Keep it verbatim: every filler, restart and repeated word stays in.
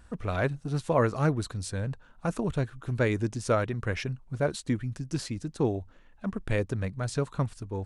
replied that as far as I was concerned, I thought I could convey the desired impression without stooping to deceit at all, and prepared to make myself comfortable.